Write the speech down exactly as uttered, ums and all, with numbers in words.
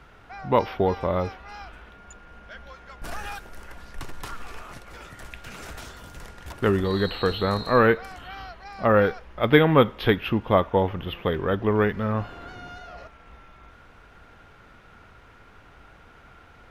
About four or five. There we go, we got the first down. Alright. Alright. I think I'm gonna take True Clock off and just play regular right now.